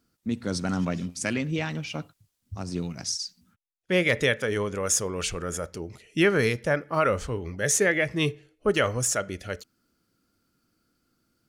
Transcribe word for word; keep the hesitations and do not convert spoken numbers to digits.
miközben nem vagyunk szelénhiányosak, az jó lesz. Véget ért a jódról szóló sorozatunk. Jövő héten arról fogunk beszélgetni, hogyan hosszabbíthatjuk